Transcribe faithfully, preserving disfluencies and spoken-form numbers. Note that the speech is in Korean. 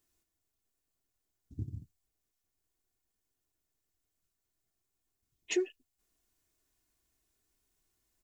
춤,